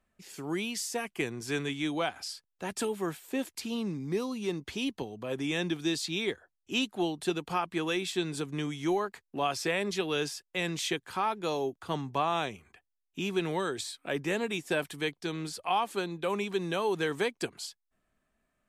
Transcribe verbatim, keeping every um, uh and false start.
three seconds in the U S That's over fifteen million people by the end of this year, equal to the populations of New York, Los Angeles, and Chicago combined. Even worse, identity theft victims often don't even know they're victims.